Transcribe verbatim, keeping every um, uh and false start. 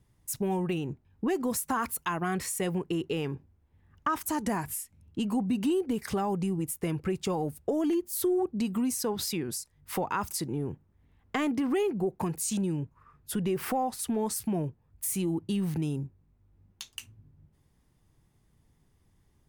small rain wey go start around seven a m After that, e go begin dey cloudy with temperature of only two degrees Celsius for afternoon, and the rain go continue to dey fall small small till evening.